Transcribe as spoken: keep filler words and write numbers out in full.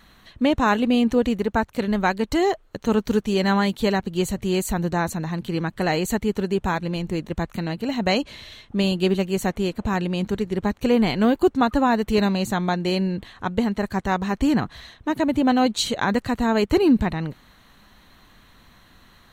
මේ පාර්ලිමේන්තුවට ඉදිරිපත් කරන වගට තොරතුරු තියෙනවායි කියලා අපි ගිය සතියේ සඳුදා සඳහන් කිරීමක් කළා. ඒ සතිය තුරදී පාර්ලිමේන්තුව ඉදිරිපත් කරනවා කියලා. හැබැයි මේ ගෙවිලා ගිය සතියේ එක පාර්ලිමේන්තුවට ඉදිරිපත් කළේ නැහැ. නොයෙකුත් මතවාද තියෙනවා මේ සම්බන්ධයෙන් අභ්‍යන්තර කතා බහ තියෙනවා. මම කැමති මනෝජ් අද කතාව එතනින් පටන්